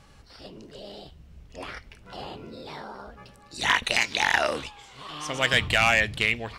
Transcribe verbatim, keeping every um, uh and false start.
Cindy, lock and load. Lock and load. Sounds like that guy at Game Worth.